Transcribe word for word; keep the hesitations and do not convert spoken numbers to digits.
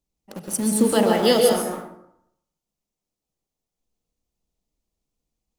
Profesión súper valiosa.